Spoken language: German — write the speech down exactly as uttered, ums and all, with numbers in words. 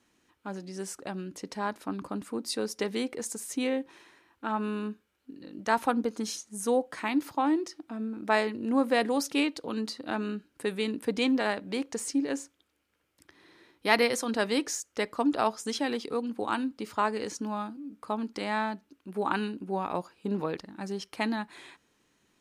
Also dieses ähm, Zitat von Konfuzius, der Weg ist das Ziel, ähm, davon bin ich so kein Freund, ähm, weil nur wer losgeht und ähm, für wen, für den der Weg das Ziel ist, ja, der ist unterwegs, der kommt auch sicherlich irgendwo an. Die Frage ist nur, kommt der wo an, wo er auch hin wollte? Also ich kenne